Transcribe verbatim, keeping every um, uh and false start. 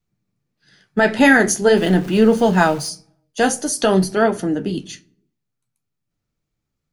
My parents live in a beautiful house, just a stone's throw from the beach.